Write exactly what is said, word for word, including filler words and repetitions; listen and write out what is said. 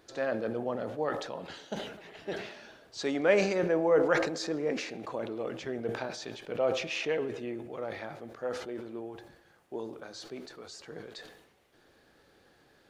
understand than the one I've worked on. So you may hear the word reconciliation quite a lot during the passage, but I'll just share with you what I have, and prayerfully the Lord will uh, speak to us through it.